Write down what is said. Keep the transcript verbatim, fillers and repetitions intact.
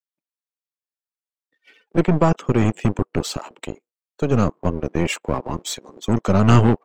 लेकिन बात हो रही थी भुट्टो साहब की, तो जनाब बांग्लादेश को आवाम से मंजूर कराना हो